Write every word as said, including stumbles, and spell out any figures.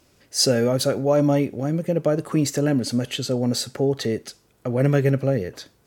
So I was like, why am I why am I going to buy the Queen's Dilemma as much as I want to support it? When am I going to play it?